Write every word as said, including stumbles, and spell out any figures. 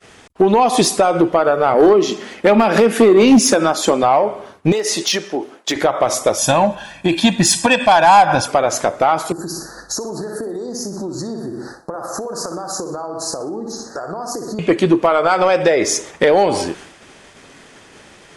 O nosso estado do Paraná hoje é uma referência nacional nesse tipo de capacitação, equipes preparadas para as catástrofes, somos referência inclusive para a Força Nacional de Saúde. A nossa equipe aqui do Paraná não é dez, é onze.